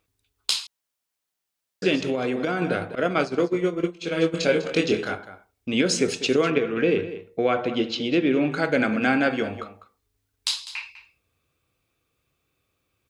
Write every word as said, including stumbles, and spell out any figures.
President wa Uganda baramazira obuyo buli kukirayo bukyali kutegeka ni Joseph Kironde Lule owategekire birunkaaga na munaana byonka.